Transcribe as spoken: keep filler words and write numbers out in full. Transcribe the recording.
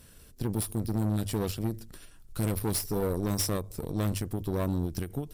trebuie să continuăm în același ritm care a fost lansat la începutul anului trecut.